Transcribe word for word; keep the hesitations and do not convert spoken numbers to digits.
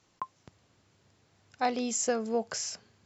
алиса вокс